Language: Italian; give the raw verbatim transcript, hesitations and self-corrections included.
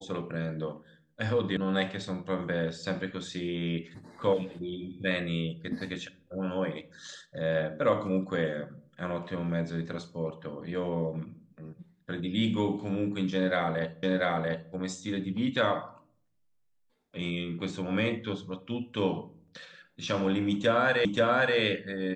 se lo prendo. Eh, oddio, non è che sono proprio sempre così comodi i treni che, che abbiamo noi, eh, però comunque è un ottimo mezzo di trasporto. Io mh, prediligo comunque in generale, generale come stile di vita in questo momento soprattutto diciamo limitare, limitare